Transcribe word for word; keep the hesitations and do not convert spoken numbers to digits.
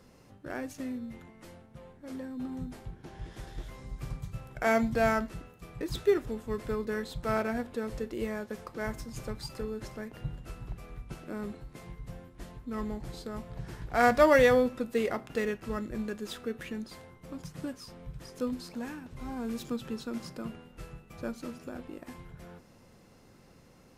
Rising. Hello, moon. And um, it's beautiful for builders, but I have to have that, yeah, the glass and stuff still looks like um, normal, so uh, don't worry, I will put the updated one in the descriptions. What's this? Stone slab. Ah, this must be sunstone. Sandstone slab, yeah.